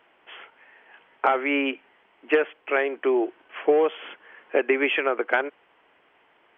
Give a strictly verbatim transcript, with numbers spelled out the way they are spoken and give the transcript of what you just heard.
Are we just trying to force a division of the country?